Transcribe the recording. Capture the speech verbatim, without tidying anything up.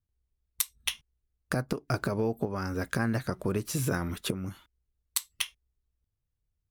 Kato akabaho kubanza kandi akakora ekizaamu kimwe.